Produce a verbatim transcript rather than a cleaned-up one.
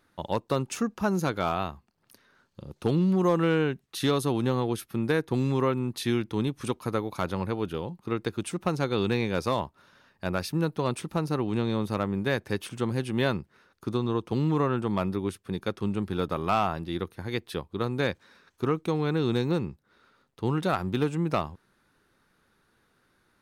어떤 출판사가 동물원을 지어서 운영하고 싶은데 동물원 지을 돈이 부족하다고 가정을 해보죠. 그럴 때 그 출판사가 은행에 가서 야, 나 십 년 동안 출판사를 운영해온 사람인데 대출 좀 해주면 그 돈으로 동물원을 좀 만들고 싶으니까 돈 좀 빌려달라. 이제 이렇게 하겠죠. 그런데 그럴 경우에는 은행은 돈을 잘 안 빌려줍니다.